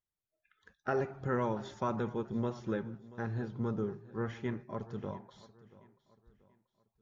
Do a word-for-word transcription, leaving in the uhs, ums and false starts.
Alek Perov's father was Muslim and his mother Russian Orthodox.